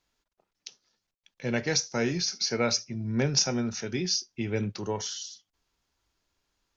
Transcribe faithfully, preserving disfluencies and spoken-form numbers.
En aquest país seràs immensament feliç i venturós.